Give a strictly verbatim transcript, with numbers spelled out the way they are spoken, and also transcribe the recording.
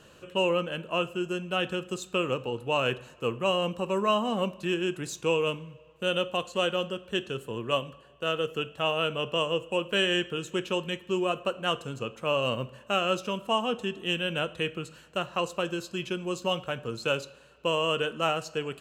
Florum and Arthur the knight of the spur bold wide, the rump of a rump did restore 'em. Then a pox light on the pitiful rump, that a third time above poured vapours, which old Nick blew out, but now turns up trump. As John farted in and out tapers, the house by this legion was long time possessed, but at last they were